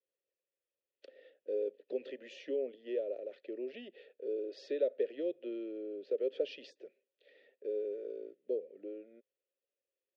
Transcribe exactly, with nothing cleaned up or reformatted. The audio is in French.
Euh, contribution liée à, à l'archéologie, euh, c'est la période, euh, la période fasciste. Euh, bon, le,